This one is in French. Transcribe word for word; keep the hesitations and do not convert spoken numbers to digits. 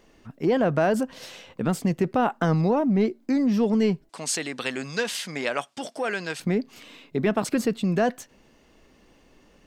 Et à la base, eh ben, ce n'était pas un mois, mais une journée qu'on célébrait le neuf mai. Alors pourquoi le neuf mai ? Eh bien parce que c'est une date